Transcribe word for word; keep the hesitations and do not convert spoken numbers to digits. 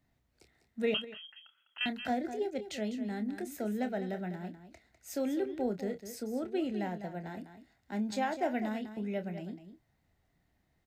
நான் கருதியவற்றை நன்கு சொல்ல வல்லவனாய், சொல்லும் போது சோர்வு இல்லாதவனாய், அஞ்சாதவனாய் உள்ளவனை